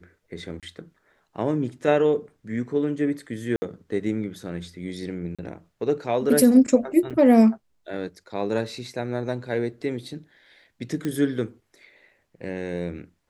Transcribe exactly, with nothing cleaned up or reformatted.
yaşamıştım. Ama miktar o büyük olunca bir tık üzüyor. Dediğim gibi sana işte yüz yirmi bin lira. O da Bir kaldıraçlı canım çok büyük işlemlerden, para. evet kaldıraçlı işlemlerden kaybettiğim için bir tık üzüldüm. Ee,